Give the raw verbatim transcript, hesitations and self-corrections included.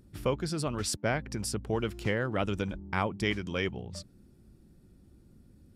focuses on respect and supportive care rather than outdated labels.